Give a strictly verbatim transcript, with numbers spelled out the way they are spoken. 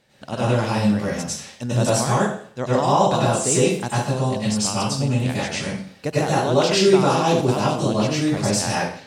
other high-end brands. And the best part, they're all about safe, ethical, and responsible manufacturing. Get that luxury vibe without the luxury price tag